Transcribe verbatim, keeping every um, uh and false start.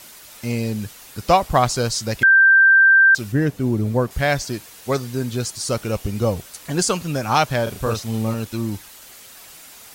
and the thought process that can severe through it and work past it rather than just to suck it up and go. And it's something that I've had to personally learn through